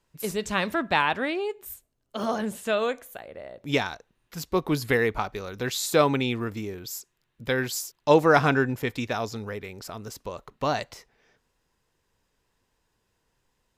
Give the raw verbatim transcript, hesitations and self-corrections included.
Is it time for bad reads? Oh, I'm so excited. Yeah, this book was very popular. There's so many reviews. There's over one hundred fifty thousand ratings on this book, but